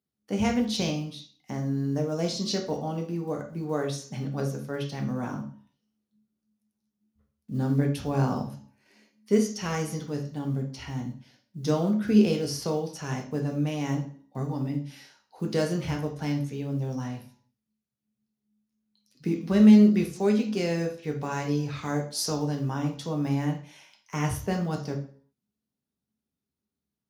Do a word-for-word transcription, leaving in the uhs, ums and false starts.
They haven't changed, and the relationship will only be, wor- be worse than it was the first time around. Number twelve. This ties in with number ten. Don't create a soul tie with a man or woman who doesn't have a plan for you in their life. Be, women, before you give your body, heart, soul, and mind to a man, ask them what their